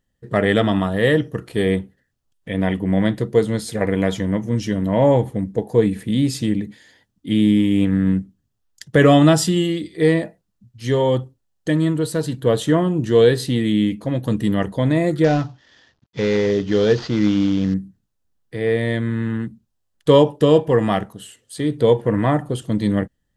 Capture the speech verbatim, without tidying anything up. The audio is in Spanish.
separé de la mamá de él porque en algún momento pues nuestra relación no funcionó, fue un poco difícil y mm, pero aún así eh, yo teniendo esta situación yo decidí como continuar con ella. Eh, yo decidí em, todo, todo por Marcos, sí, todo por Marcos, continuar.